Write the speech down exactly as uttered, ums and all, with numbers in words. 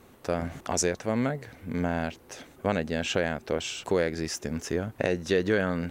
Azért van meg, mert van egy ilyen sajátos koexisztencia, egy, egy olyan